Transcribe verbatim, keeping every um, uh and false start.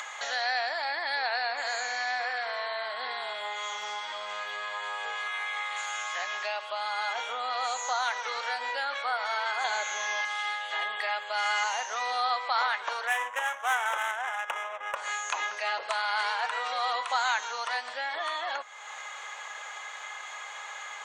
ರಂಗಬಾರೋ ಪಾಂಡುರಂಗಬಾರೋ ರಂಗಬಾರೋ ಪಾಂಡುರಂಗಬಾರೋ ರಂಗಬಾರೋ Panduranga